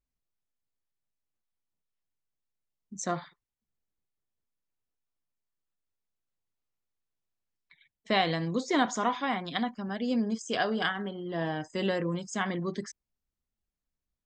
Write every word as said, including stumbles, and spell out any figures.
صح. فعلا بصي، انا بصراحه يعني انا كمريم نفسي قوي اعمل فيلر ونفسي اعمل بوتوكس